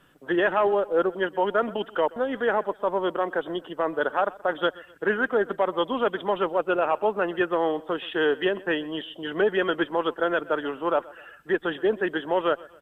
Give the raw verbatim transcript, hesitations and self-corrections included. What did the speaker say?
Wyjechał również Bogdan Budko, no i wyjechał podstawowy bramkarz Miki van der Hart, także ryzyko jest bardzo duże. Być może władze Lecha Poznań wiedzą coś więcej niż, niż my wiemy, być może trener Dariusz Żuraw wie coś więcej, być może